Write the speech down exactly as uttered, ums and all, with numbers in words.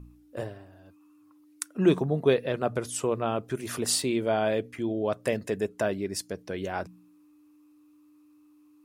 Eh, lui comunque è una persona più riflessiva e più attenta ai dettagli rispetto agli altri.